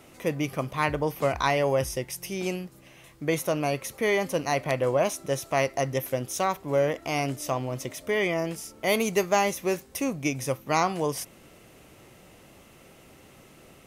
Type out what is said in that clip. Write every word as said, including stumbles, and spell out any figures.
could be compatible for i O S sixteen. Based on my experience on iPadOS, despite a different software and someone's experience, any device with two gigs of RAM will